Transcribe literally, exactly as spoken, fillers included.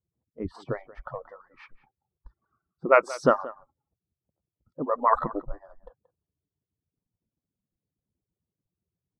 a strange cogeneration. So that's uh, a remarkable band.